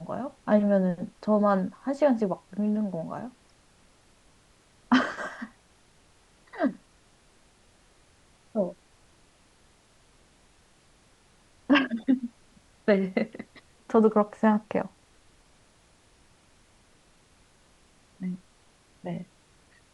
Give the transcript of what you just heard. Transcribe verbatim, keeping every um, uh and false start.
건가요? 아니면은 저만 한 시간씩 막 읽는 건가요? 어. 네. 저도 그렇게 생각해요. 네. 네.